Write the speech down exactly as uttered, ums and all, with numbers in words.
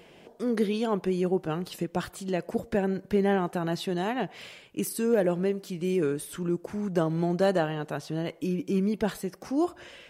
Hongrie, un pays européen qui fait partie de la Cour pénale internationale, et ce, alors même qu'il est euh, sous le coup d'un mandat d'arrêt international émis par cette Cour.